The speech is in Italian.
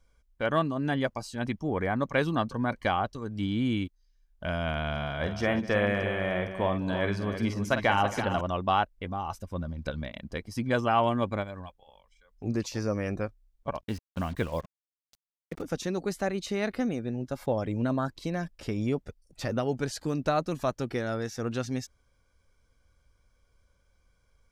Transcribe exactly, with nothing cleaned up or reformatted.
però non agli appassionati puri. Hanno preso un altro mercato di eh, gente con i risolutivi senza cazzo che andavano al bar e basta, fondamentalmente, che si gasavano per avere una Porsche. Decisamente. Però esistono anche loro. E poi facendo questa ricerca mi è venuta fuori una macchina che io, cioè, davo per scontato il fatto che l'avessero già smessa.